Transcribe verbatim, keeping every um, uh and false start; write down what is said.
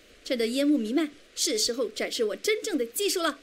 趁着烟雾弥漫，是时候展示我真正的技术了。